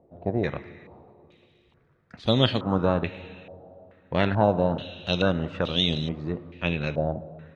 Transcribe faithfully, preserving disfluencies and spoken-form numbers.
كثيرة، فما حكم ذلك؟ وهل هذا أذان شرعي مجزئ عن الأذان